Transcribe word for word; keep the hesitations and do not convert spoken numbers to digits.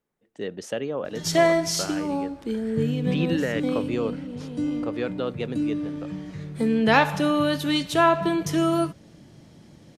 بسارية وقالت له عادي جدا. في الكافيار الكافيار دوت جامد جدا بقى. And afterwards we drop into